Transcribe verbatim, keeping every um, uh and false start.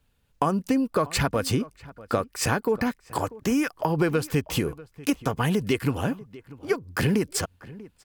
अन्तिम कक्षापछि कक्षा कोठा कति अव्यवस्थित थियो के तपाईँले देख्नुभयो? यो घृणित छ।